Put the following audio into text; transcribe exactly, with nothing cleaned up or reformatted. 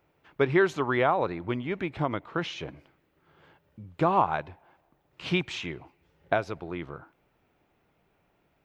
But here's the reality. When you become a Christian, God keeps you as a believer.